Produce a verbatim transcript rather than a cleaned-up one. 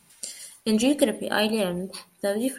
In geography, I learned the difference